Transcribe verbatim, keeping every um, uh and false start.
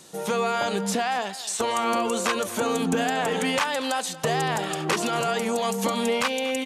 Feel I'm unattached. Somehow I was in a feeling bad. Baby, I am not your dad. It's not all you want from me.